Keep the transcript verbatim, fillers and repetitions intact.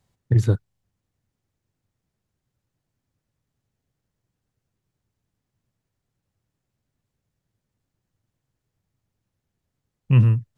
Exato. Uhum.